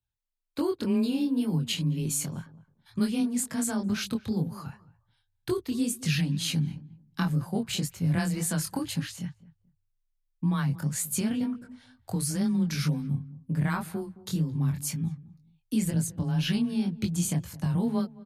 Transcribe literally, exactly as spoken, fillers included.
Тут мне не очень весело, но я не сказал бы, что плохо. Тут есть женщины, а в их обществе разве соскучишься? Майкл Стерлинг кузену Джону, графу Килмартину. Из расположения пятьдесят второго